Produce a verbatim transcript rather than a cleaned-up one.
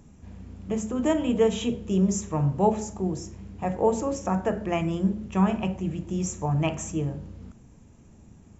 the student leadership teams from both schools have also started planning joint activities for next year